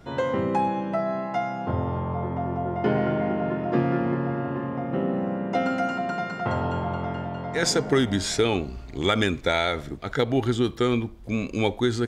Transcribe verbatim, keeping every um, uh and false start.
Essa proibição lamentável acabou resultando com uma coisa